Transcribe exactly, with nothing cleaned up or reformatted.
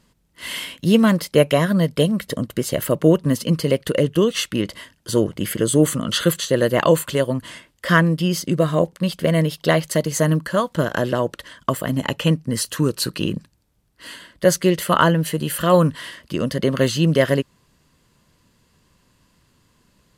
Jemand, der gerne denkt und bisher Verbotenes intellektuell durchspielt, so die Philosophen und Schriftsteller der Aufklärung, kann dies überhaupt nicht, wenn er nicht gleichzeitig seinem Körper erlaubt, auf eine Erkenntnistour zu gehen. Das gilt vor allem für die Frauen, die unter dem Regime der Religion